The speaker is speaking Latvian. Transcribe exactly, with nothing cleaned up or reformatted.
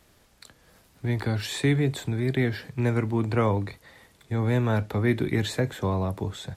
Vienkārši sievietes un vīrieši nevar būt draugi, jo vienmēr pa vidu ir seksuālā puse.